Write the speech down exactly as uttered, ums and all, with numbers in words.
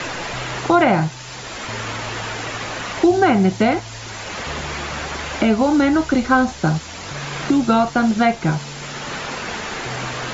Ωραία. Πού μένετε? Εγώ μένω Κρυχάστα. Du gatan δέκα.